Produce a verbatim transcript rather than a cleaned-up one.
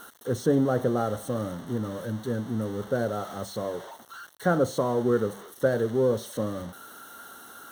it seemed like a lot of fun, you know. And then, you know, with that, I, I saw, kind of saw where the that it was fun.